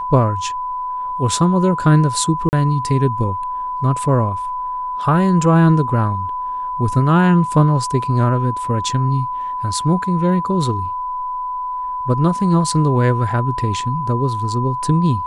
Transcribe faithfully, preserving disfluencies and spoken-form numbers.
barge, or some other kind of super-annotated boat, not far off, high and dry on the ground, with an iron funnel sticking out of it for a chimney and smoking very cozily. But nothing else in the way of a habitation that was visible to me.